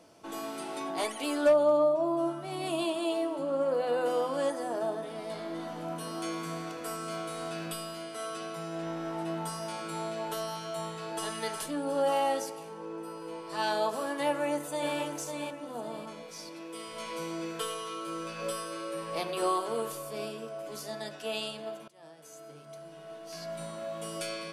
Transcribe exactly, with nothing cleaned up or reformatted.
and below me world without end. I meant to ask you how when everything seemed lost and your fate was in a game of